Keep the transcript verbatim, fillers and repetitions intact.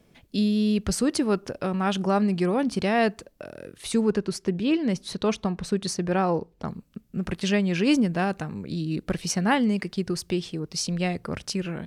И, по сути, вот наш главный герой, он теряет всю вот эту стабильность, все то, что он, по сути, собирал там на протяжении жизни, да, там и профессиональные какие-то успехи, вот и семья, и квартира,